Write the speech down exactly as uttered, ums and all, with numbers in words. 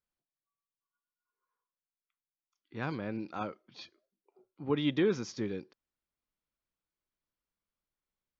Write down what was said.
Yeah, man. Uh, what do you do as a student?